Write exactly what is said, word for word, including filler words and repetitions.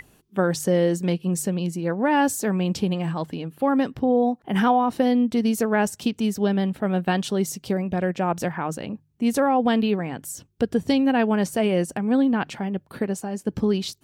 versus making some easy arrests or maintaining a healthy informant pool? And how often do these arrests keep these women from eventually securing better jobs or housing? These are all Wendy rants. But the thing that I want to say is I'm really not trying to criticize the police